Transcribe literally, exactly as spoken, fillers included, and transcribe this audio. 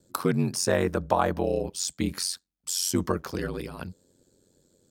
couldn't say the Bible speaks super clearly on.